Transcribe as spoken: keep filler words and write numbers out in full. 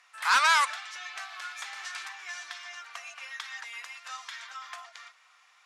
I'm out.